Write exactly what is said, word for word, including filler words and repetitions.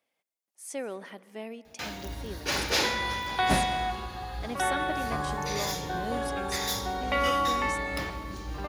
Cyril had very tender feelings for animals, and if somebody mentioned long noses, he would look very sad.